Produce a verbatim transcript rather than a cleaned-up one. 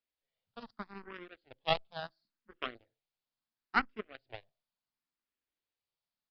Thanks for everybody listening to podcasts. We're fine here. I'm Tim Westman.